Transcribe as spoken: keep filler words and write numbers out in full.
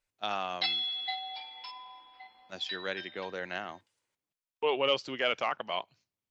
Um, unless you're ready to go there now. Well, what else do we got to talk about?